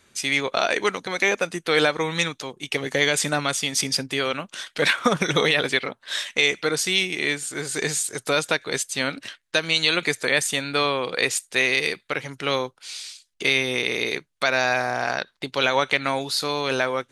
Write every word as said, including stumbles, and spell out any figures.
Si digo, ay, bueno, que me caiga tantito, él abro un minuto y que me caiga así nada más sin, sin sentido, ¿no? Pero luego ya lo cierro. Eh, pero sí, es, es, es, es toda esta cuestión. También yo lo que estoy haciendo, este, por ejemplo, eh, para tipo el agua que no uso, el agua